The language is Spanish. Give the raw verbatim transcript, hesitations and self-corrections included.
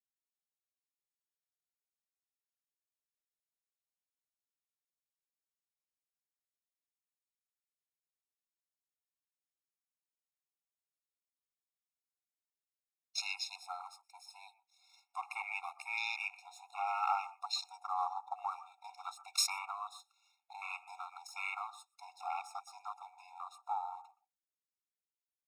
Sí, sí, sabes que sí, porque mira que incluso ya hay puestos de trabajo como el, el de los pizzeros, eh, de los meseros, que ya están siendo atendidos por